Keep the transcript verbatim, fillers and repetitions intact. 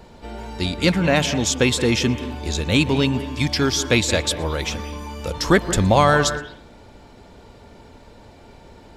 The International Space Station is enabling future space exploration. The trip to Mars